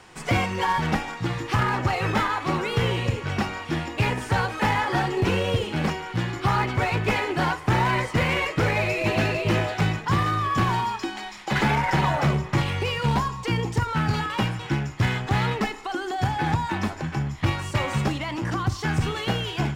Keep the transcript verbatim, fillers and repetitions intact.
Stick up, highway robbery. It's a felony. Heartbreak in the first degree. Oh, oh, he walked into my life, hungry for love, so sweet and cautiously